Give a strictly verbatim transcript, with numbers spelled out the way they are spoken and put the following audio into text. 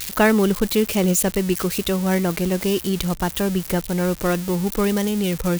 টকাৰ মূলসুঁতিৰ খেল হিচাপে বিকশিত হোৱাৰ লগে লগে ই ধঁপাতৰ বিজ্ঞাপনৰ ওপৰত বহু পৰিমাণে নিৰ্ভৰশীল